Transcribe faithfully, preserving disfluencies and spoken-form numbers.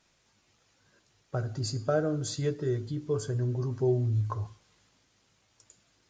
Participaron siete equipos en un grupo único.